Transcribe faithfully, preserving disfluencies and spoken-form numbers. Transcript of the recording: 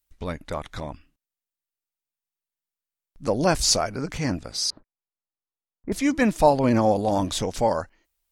blank dot com. The left side of the canvas. If you've been following all along so far,